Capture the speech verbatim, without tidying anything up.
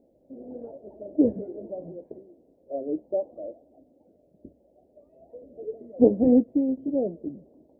Oh, they stopped though. They were chasing him.